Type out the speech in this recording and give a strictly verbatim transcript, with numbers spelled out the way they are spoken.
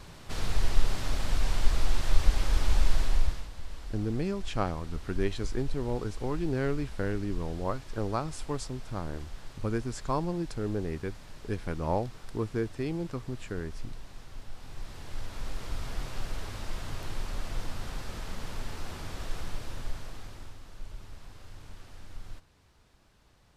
In the male child, the predaceous interval is ordinarily fairly well marked and lasts for some time, but it is commonly terminated, if at all, with the attainment of maturity.